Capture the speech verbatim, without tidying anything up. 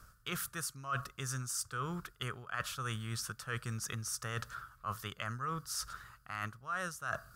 if this mod is installed, it will actually use the tokens instead of the emeralds. And why is that